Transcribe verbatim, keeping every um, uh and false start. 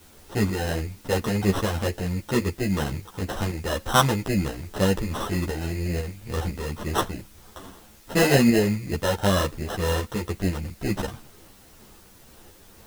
这个在工作上会跟各个部门会参与到他们部门招聘事务的人员有很多接触。这些人员也包括比如说各个部门的部长。